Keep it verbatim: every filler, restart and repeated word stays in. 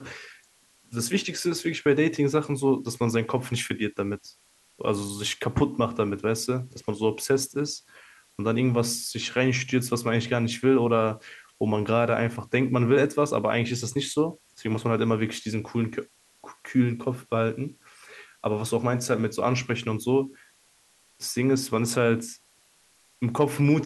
das Wichtigste ist wirklich bei Dating-Sachen so, dass man seinen Kopf nicht verliert damit. Also sich kaputt macht damit, weißt du? Dass man so obsessed ist und dann irgendwas sich reinstürzt, was man eigentlich gar nicht will oder wo man gerade einfach denkt, man will etwas, aber eigentlich ist das nicht so. Deswegen muss man halt immer wirklich diesen coolen, kühlen Kopf behalten. Aber was du auch meinst halt mit so Ansprechen und so, das Ding ist, man ist halt im Kopf mutig,